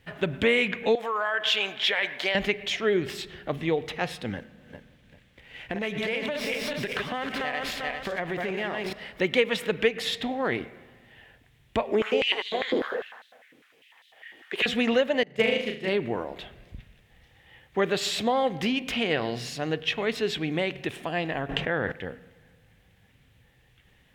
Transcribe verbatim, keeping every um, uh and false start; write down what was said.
the big, overarching, gigantic truths of the Old Testament. And they gave us the context for everything else. They gave us the big story. But we need more. Because we live in a day-to-day world where the small details and the choices we make define our character.